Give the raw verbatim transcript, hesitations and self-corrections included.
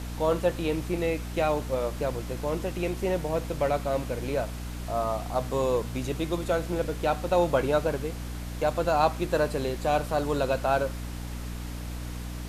कौन सा टीएमसी ने क्या क्या बोलते हैं कौन सा टीएमसी ने बहुत बड़ा काम कर लिया, आ, अब बीजेपी को भी चांस मिला, पर क्या पता वो बढ़िया कर दे, क्या पता आपकी तरह चले, चार साल वो लगातार